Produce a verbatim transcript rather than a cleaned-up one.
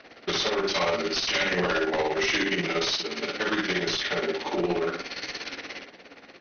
the summertime, it's January while we're shooting this, and everything is kind of cooler.